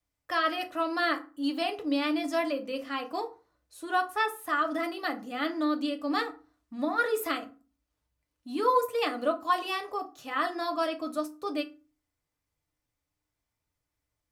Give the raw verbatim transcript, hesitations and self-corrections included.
कार्यक्रममा इभेन्ट म्यानेजरले देखाएको सुरक्षा सावधानीमा ध्यान नदिएकोमा म रिसाएँ। यो उसले हाम्रो कल्याणको ख्याल नगरेको जस्तो देख